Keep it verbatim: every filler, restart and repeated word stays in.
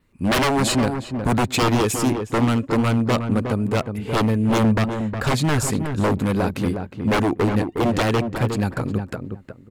पुदुचेरी असी तोंगान तोंगानबा मतमदा हेना नेमबा खजना सिंह लौदुना लाखली मरु ओइना इनडायरेक्ट खजना कांगलुप